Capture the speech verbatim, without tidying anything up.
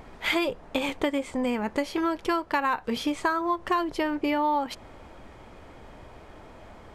はい、えー、っとですね、私も今日から牛さんを飼う準備を